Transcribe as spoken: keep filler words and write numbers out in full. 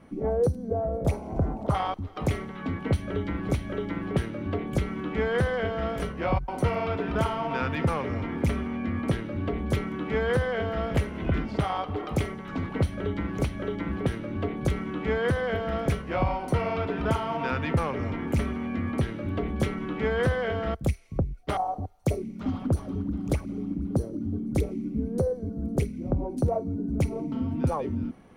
Yeah, y'all cut it down. Now the mother. Yeah, stop. Yeah, y'all cut it down. Now the mother. Yeah, stop. Now